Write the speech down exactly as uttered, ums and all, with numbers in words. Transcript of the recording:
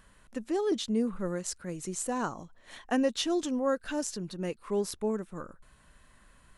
The village knew her as Crazy Sal, and the children were accustomed to make cruel sport of her.